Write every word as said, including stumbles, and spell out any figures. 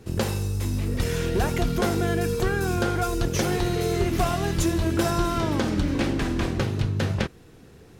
Like a fermented fruit on the tree, falling to the ground.